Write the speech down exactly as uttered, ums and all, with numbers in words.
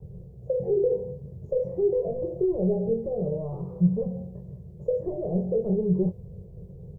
six hundred and still a replica, wow. six hundred expect something good.